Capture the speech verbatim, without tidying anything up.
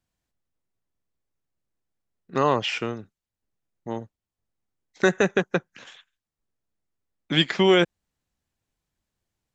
Ah, schön. Oh. Wie cool.